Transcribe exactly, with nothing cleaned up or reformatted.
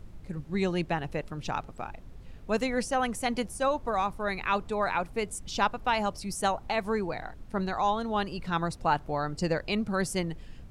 could really benefit from Shopify. Whether you're selling scented soap or offering outdoor outfits, Shopify helps you sell everywhere, from their all-in-one e-commerce platform to their in-person